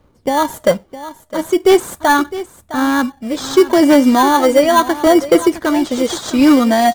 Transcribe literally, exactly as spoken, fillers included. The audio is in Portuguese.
Posta a se testar, a vestir coisas novas. Aí ela tá falando especificamente de estilo, né?